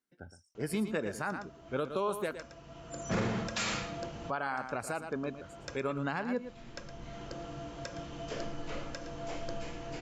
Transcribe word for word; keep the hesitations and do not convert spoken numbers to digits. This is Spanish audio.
Es interesante, pero todos te para trazarte metas, pero nadie